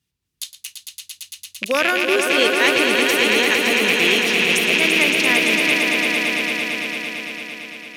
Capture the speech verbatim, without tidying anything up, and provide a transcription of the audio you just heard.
Goron dutse ƙaton dutse ne a Kano da yake da sanannen tarihi.